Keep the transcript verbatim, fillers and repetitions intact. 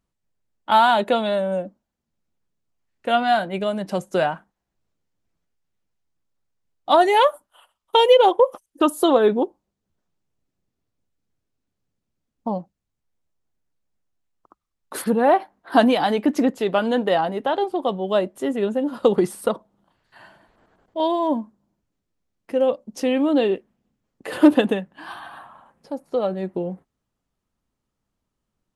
아, 그러면, 그러면 이거는 젖소야. 아니야? 아니라고? 젖소 말고? 어. 그래? 아니, 아니, 그치, 그치. 맞는데. 아니, 다른 소가 뭐가 있지? 지금 생각하고 있어. 어, 그럼, 질문을, 그러면은, 젖소 아니고.